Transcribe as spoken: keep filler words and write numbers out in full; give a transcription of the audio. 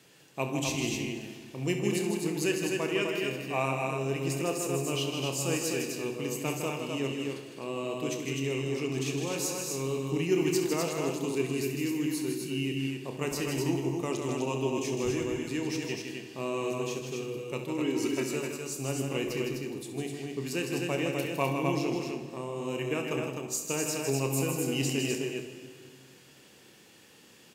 обучения. Мы будем в обязательном порядке, а регистрация на нашем на сайте плитстартап точка и эр уже началась, курировать каждого, кто зарегистрируется, и протянем руку каждому молодому человеку, девушке, значит, которые захотят с нами пройти этот путь. Мы в обязательном порядке поможем ребятам стать полноценными, если нет